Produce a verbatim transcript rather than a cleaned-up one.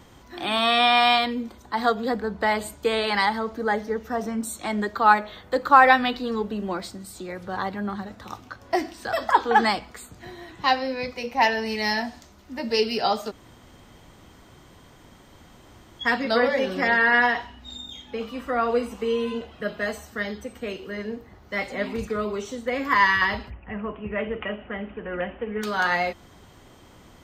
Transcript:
And I hope you had the best day, and I hope you like your presents and the card. The card I'm making will be more sincere, but I don't know how to talk. So, who's next? Happy birthday, Catalina. The baby also. Happy Lower birthday, Kat. Thank you for always being the best friend to Caitlin that every girl wishes they had. I hope you guys are best friends for the rest of your life.